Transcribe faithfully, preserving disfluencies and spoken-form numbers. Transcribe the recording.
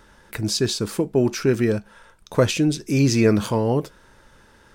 It consists of football trivia questions, easy and hard.